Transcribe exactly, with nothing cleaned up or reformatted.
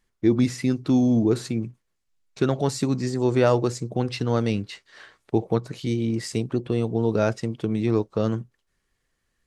Eu me sinto assim, que eu não consigo desenvolver algo assim continuamente. Por conta que sempre eu tô em algum lugar, sempre tô me deslocando.